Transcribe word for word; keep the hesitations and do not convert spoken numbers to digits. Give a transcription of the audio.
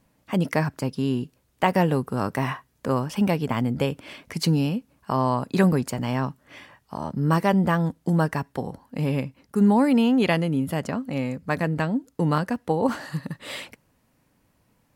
하니까 갑자기 따갈로그어가 또 생각이 나는데 그중에 어, 이런 거 있잖아요. 어, 마간당 우마가뽀. 예, good morning 이라는 인사죠. 예, 마간당 우마가뽀.